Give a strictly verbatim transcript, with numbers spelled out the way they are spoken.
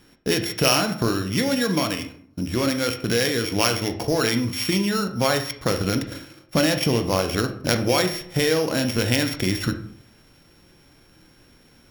It's time for You and Your Money. And joining us today is Liesl Korting, Senior Vice President, Financial Advisor at Weiss, Hale and Zahansky.